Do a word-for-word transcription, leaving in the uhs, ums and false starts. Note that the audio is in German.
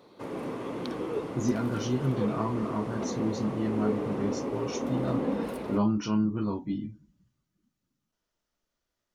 Sie engagieren den armen, arbeitslosen ehemaligen Baseballspieler Long John Willoughby.